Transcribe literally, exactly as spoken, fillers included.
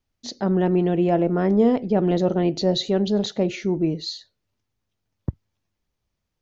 amb la minoria alemanya i amb les organitzacions dels caixubis.